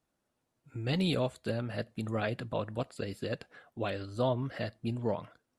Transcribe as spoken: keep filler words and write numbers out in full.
Many of them had been right about what they said, while some had been wrong.